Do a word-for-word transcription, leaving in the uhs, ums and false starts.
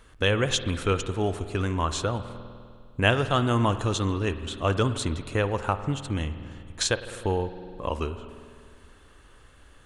They arrest me first of all for killing myself. Now that I know my cousin lives, I don't seem to care what happens to me, except for others.